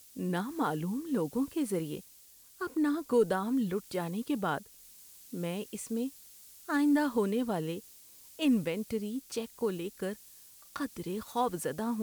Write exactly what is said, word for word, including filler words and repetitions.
نامعلوم لوگوں کے ذریعے اپنا گودام لُٹ جانے کے بعد میں اس میں آئندہ ہونے والے انوینٹری چیک کو لے کر قدرے خوفزدہ ہوں۔